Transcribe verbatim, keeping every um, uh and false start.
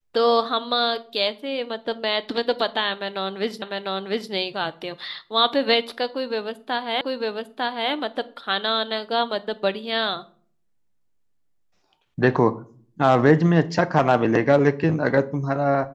तो हम अ, कैसे, मतलब मैं, तुम्हें तो पता है मैं नॉन वेज नहीं खाती हूँ। वहां पे वेज का कोई व्यवस्था है, मतलब खाना आने का, मतलब बढ़िया। देखो, आ, वेज में अच्छा खाना मिलेगा, लेकिन अगर तुम्हारा